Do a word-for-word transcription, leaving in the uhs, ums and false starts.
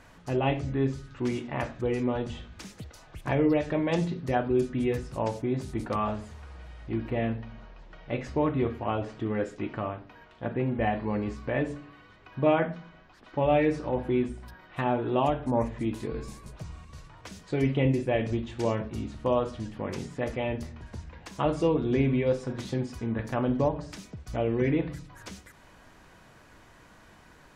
I like this tree app very much. I will recommend W P S Office because you can export your files to S D card. I think that one is best, but Polaris Office have a lot more features, so you can decide which one is first, which one is second. Also leave your suggestions in the comment box. I'll read it.